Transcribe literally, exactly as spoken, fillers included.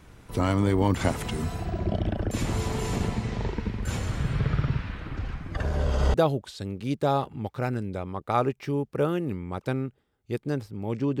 Time they won't have to. دا ہُک سنگیتا مکراندھا مقالہٕ چھُ پرٲنۍ متن یتنس موجودٕ